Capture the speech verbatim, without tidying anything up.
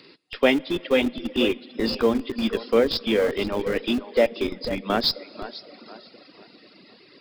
twenty twenty-eight is going to be the first year in over eight decades we must